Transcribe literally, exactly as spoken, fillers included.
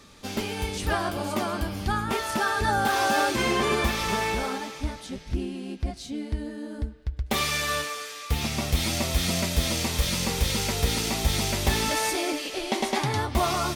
Trouble's gonna find, it's follow you. We're gonna capture Pikachu.